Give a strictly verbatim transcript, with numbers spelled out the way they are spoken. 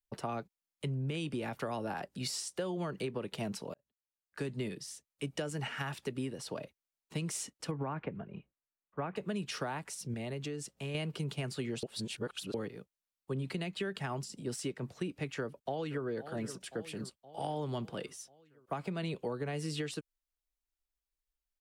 talk, and maybe after all that, you still weren't able to cancel it. Good news. It doesn't have to be this way. Thanks to Rocket Money. Rocket Money tracks, manages, and can cancel your subscriptions for you. When you connect your accounts, you'll see a complete picture of all your recurring subscriptions all in one place. Rocket Money organizes your subscriptions